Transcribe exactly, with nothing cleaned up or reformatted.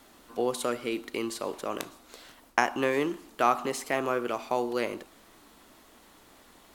also heaped insults on him. At noon, darkness came over the whole land.